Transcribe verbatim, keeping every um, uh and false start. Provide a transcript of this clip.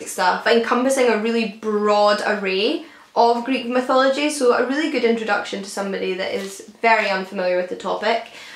stuff, encompassing a really broad array of Greek mythology, so a really good introduction to somebody that is very unfamiliar with the topic.